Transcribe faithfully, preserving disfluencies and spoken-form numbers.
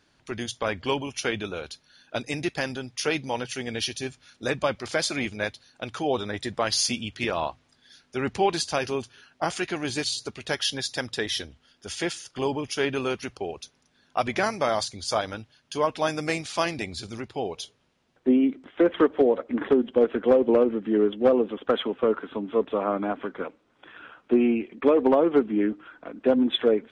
produced by Global Trade Alert, an independent trade monitoring initiative led by Professor Evenet and coordinated by C E P R. The report is titled Africa Resists the Protectionist Temptation, the fifth Global Trade Alert report. I began by asking Simon to outline the main findings of the report. The fifth report includes both a global overview as well as a special focus on sub-Saharan Africa. The global overview uh, demonstrates